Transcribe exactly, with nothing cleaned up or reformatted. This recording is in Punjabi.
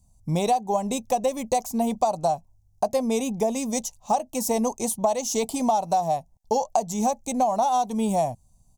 ਮੇਰਾ ਗੁਆਂਢੀ ਕਦੇ ਵੀ ਟੈਕਸ ਨਹੀਂ ਭਰਦਾ ਅਤੇ ਮੇਰੀ ਗਲੀ ਵਿੱਚ ਹਰ ਕਿਸੇ ਨੂੰ ਇਸ ਬਾਰੇ ਸ਼ੇਖੀ ਮਾਰਦਾ ਹੈ। ਉਹ ਅਜਿਹਾ ਘਿਨਾਉਣਾ ਆਦਮੀ ਹੈ।